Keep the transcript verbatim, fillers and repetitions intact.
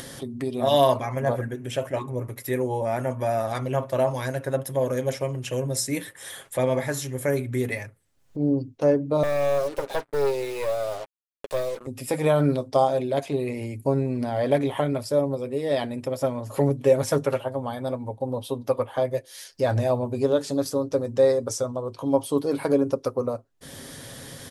كبير يعني. اه بعملها في ب- البيت بشكل اكبر بكتير، وانا بعملها بطريقه معينه كده بتبقى قريبه شويه من شاورما السيخ، فما بحسش بفرق كبير يعني. مم. طيب آه، انت بتحب آه، تفتكر يعني ان الطع... الاكل يكون علاج للحاله النفسيه والمزاجيه؟ يعني انت مثلا لما تكون متضايق مثلا بتاكل حاجه معينه، لما بتكون مبسوط بتاكل حاجه يعني، او ما بيجيلكش نفس وانت متضايق، بس لما بتكون مبسوط ايه الحاجه اللي انت بتاكلها؟